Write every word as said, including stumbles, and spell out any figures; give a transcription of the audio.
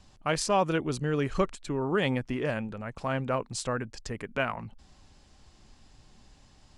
I saw that it was merely hooked to a ring at the end, and I climbed out and started to take it down.